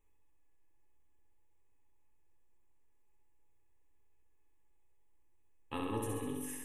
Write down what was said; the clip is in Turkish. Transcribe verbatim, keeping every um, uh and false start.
Anlatınız.